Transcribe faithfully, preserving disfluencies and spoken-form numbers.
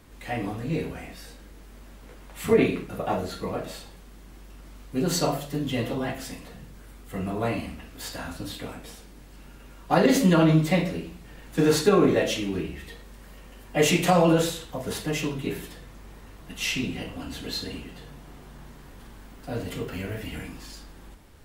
came on the airwaves, free of others' gripes, with a soft and gentle accent from the land of stars and stripes. I listened on intently to the story that she weaved, as she told us of the special gift that she had once received, a little pair of earrings.